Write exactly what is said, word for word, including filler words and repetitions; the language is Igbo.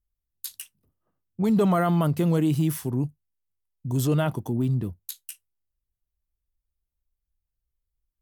Windo mara mma nke nwere ihe ifuru guzo n'akụkụ windo.